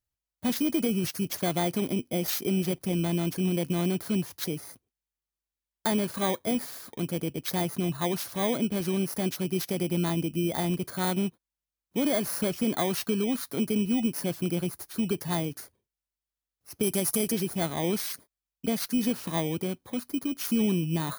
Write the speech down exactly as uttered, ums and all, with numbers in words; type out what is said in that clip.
passierte der Justizverwaltung in S im September neunzehnhundertneunundfünfzig. Eine Frau F, unter der Bezeichnung Hausfrau im Personenstandsregister der Gemeinde G eingetragen, wurde als Köchin ausgelost und dem Jugendpfeffengericht zugeteilt. Später stellte sich heraus, dass diese Frau der Prostitution nachging.